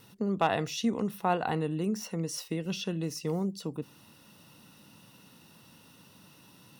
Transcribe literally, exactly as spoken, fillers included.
bei einem Skiunfall eine linkshemisphärische Läsion zugezogen.